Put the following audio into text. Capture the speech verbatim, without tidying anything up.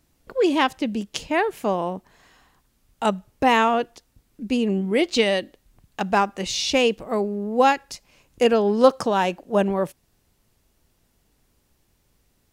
We have to be careful about being rigid about the shape or what it'll look like when we're